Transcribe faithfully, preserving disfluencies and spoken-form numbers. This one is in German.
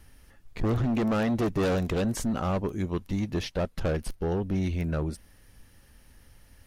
Kirchengemeinde, deren Grenzen aber über die des Stadtteils Borby hinaus